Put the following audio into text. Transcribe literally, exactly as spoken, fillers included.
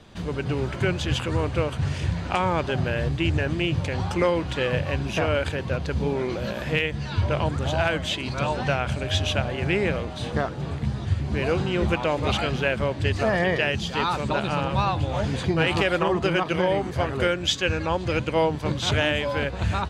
Wat bedoelt, kunst is gewoon toch ademen, dynamiek en kloten en zorgen ja. dat de boel uh, er anders uitziet dan de dagelijkse saaie wereld. Ja. Ik weet ook niet hoe ik het anders kan zeggen op dit nee, tijdstip ja, van de avond. Maar ik heb een andere droom van kunst en een andere droom van schrijven.